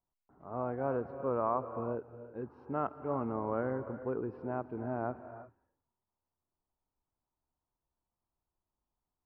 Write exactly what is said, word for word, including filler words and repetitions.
Oh, I got its foot off, but it's not going nowhere. Completely snapped in half.